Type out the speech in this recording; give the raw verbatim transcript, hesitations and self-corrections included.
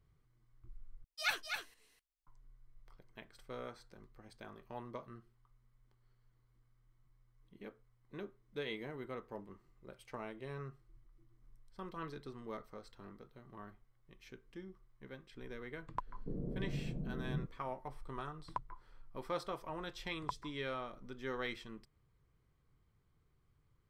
Click next first, then press down the on button. Yep, nope, there you go, we've got a problem. Let's try again. Sometimes it doesn't work first time, but don't worry, it should do eventually. There we go. Finish, and then power off commands. Oh, first off, I want to change the uh, the duration.